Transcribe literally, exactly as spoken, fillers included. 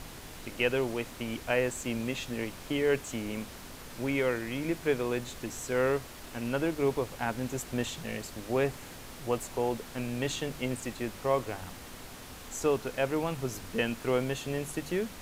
Together with the I S C Missionary Care team, we are really privileged to serve another group of Adventist missionaries with what's called a Mission Institute program. So to everyone who's been through a Mission Institute,